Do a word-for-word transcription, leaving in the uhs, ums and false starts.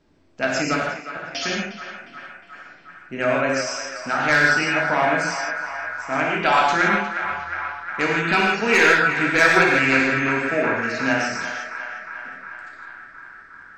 That's his election. You know, it's not heresy, I promise. It's not a new doctrine. It will become clear if you bear with me as we move forward in this message.